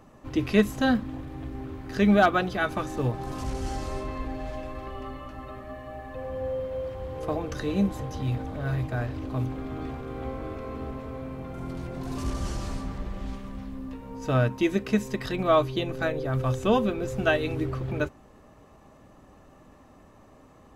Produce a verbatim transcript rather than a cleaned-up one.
Die Kiste kriegen wir aber nicht einfach so. Warum drehen sie die? Ah, egal, komm. So, diese Kiste kriegen wir auf jeden Fall nicht einfach so. Wir müssen da irgendwie gucken, dass